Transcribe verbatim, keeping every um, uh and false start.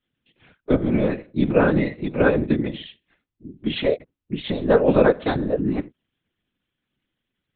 Öbürü İbrani, İbrahim demiş. Bir şey, bir şeyler olarak kendilerini hep